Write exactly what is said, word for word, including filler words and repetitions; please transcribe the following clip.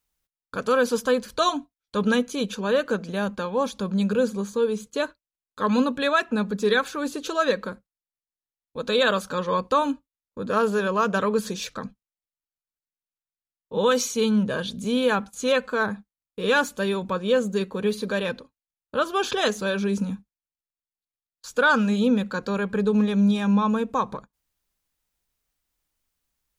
которое состоит в том, чтобы найти человека для того, чтобы не грызла совесть тех, кому наплевать на потерявшегося человека. Вот и я расскажу о том, куда завела дорога сыщика. Осень, дожди, аптека, и я стою у подъезда и курю сигарету, размышляя о своей жизни. Странное имя, которое придумали мне мама и папа.